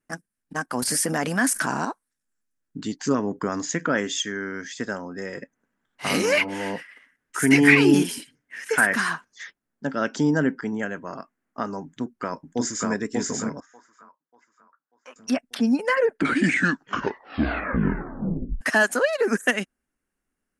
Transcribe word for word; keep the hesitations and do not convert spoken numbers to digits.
な、なんかおすすめありますか？実は僕、あの、世界一周してたので、あえの、世界国、ですはい。か？なんか気になる国あれば、あの、どっかおすすめできると思います。いや、気になるというか、数えるぐらい